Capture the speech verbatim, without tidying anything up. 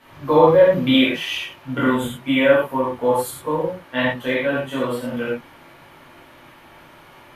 Gordon Biersch brews beer for Costco and Trader Joe's under